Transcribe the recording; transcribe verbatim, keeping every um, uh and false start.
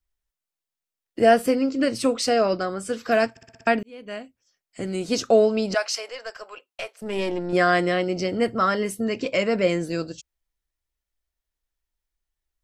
Ya seninki de çok şey oldu ama sırf karakter diye de hani hiç olmayacak şeyleri de kabul etmeyelim yani. Hani Cennet Mahallesi'ndeki eve benziyordu.